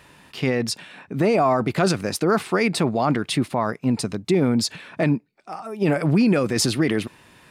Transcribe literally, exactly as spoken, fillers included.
kids, they are, because of this, they're afraid to wander too far into the dunes. And, uh, you know, we know this as readers.